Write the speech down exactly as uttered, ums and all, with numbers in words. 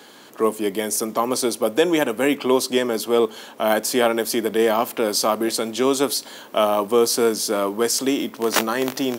trophy against Saint Thomas's. But then we had a very close game as well uh, at C R N F C the day after, Sabir Saint Joseph's uh, versus uh, Wesley. It was nineteen